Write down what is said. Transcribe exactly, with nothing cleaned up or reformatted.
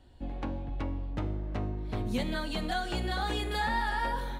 You know, you know, you know, you know.